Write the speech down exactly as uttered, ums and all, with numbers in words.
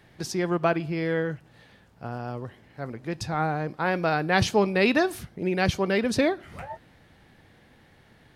to see everybody here. Uh, we're having a good time. I'm a Nashville native. Any Nashville natives here?